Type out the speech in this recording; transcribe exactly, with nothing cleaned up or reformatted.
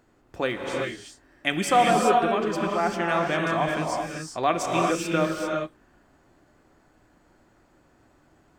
players. players. And we saw that with Devontae Smith last year in Alabama's offense. A lot of schemed up stuff.